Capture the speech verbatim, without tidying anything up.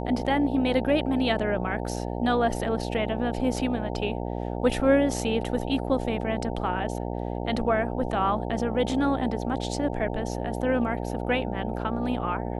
And then he made a great many other remarks, no less illustrative of his humility, which were received with equal favour and applause, and were, withal, as original and as much to the purpose as the remarks of great men commonly are.